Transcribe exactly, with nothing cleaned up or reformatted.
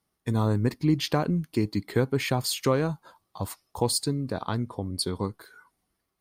In allen Mitgliedstaaten geht die Körperschaftssteuer auf Kosten der Einkommen zurück.